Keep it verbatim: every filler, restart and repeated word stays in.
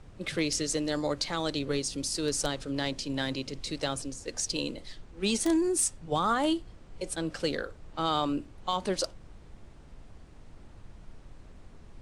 increases in their mortality rates from suicide from nineteen ninety to two thousand sixteen. Reasons why? It's unclear. Um, authors